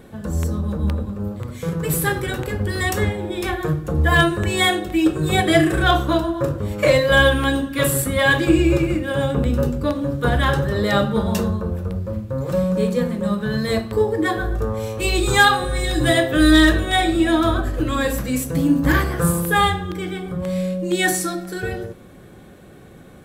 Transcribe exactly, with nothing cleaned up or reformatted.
Mi sangre aunque plebeya también tiñe de rojo el alma en que se anida mi incomparable amor. Ella de noble cuna y yo humilde plebeyo, no es distinta la sangre ni es otro el